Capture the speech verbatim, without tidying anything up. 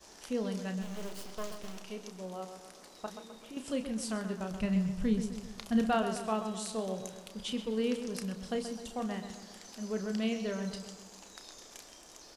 feeling that he was supposed to be capable of, but chiefly concerned about getting the priest and about his father's soul, which he believed was in a place of torment and would remain there until